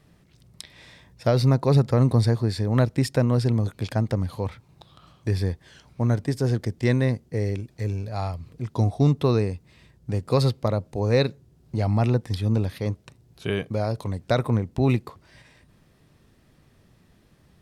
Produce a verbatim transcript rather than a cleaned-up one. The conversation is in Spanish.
¿Sabes una cosa? Te voy a dar un consejo. Dice, un artista no es el que canta mejor. Dice, un artista es el que tiene el, el, uh, el conjunto de, de cosas para poder llamar la atención de la gente. Sí. ¿Verdad? Conectar con el público.